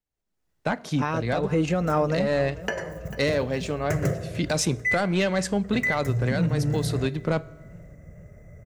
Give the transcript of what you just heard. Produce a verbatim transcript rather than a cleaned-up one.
daqui, ah, tá ligado? Ah, tá, o regional, né? É, é, o regional é muito difícil. Assim, pra mim é mais complicado, tá ligado? Uhum. Mas, pô, sou doido pra